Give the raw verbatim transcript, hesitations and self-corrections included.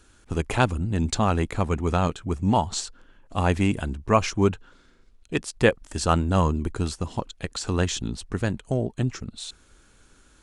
the cavern entirely covered without with moss, ivy, and brushwood. Its depth is unknown because the hot exhalations prevent all entrance.